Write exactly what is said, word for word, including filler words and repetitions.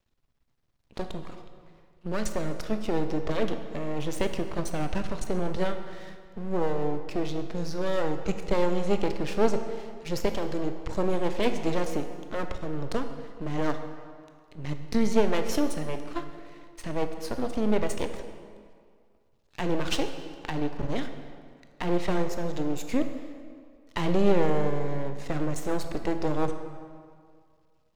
dans ton corps. Moi, c'est un truc de dingue. Euh, je sais que quand ça va pas forcément bien ou euh, que j'ai besoin euh, d'extérioriser quelque chose, je sais qu'un de mes premiers réflexes, déjà, c'est un, prendre mon temps. Mais alors, ma deuxième action, ça va être quoi? Ça va être soit m'enfiler mes baskets, aller marcher, aller courir, aller faire une séance de muscu, aller euh, faire ma séance peut-être de renfort